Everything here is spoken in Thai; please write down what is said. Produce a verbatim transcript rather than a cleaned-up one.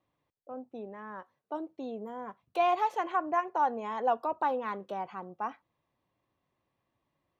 ต้นปีหน้า ต้นปีหน้า แกถ้าฉันทำดั้งตอนเนี้ย เราก็ไปงานแกทันเปล่า?